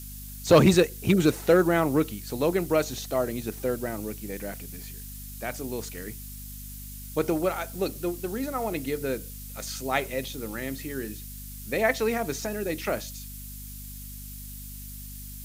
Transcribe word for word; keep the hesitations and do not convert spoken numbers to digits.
So he's a he was a third round rookie. So Logan Bruss is starting. He's a third round rookie they drafted this year. That's a little scary. But the what I, look the the reason I want to give the a slight edge to the Rams here is they actually have a center they trust.